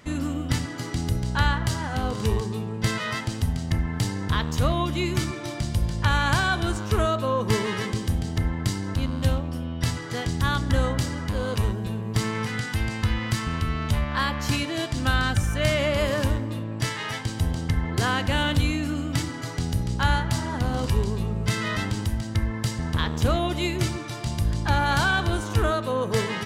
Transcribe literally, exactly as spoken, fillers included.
I would. I told you I was trouble. You know that I'm no good. I cheated myself like I knew I would. I told you I was trouble.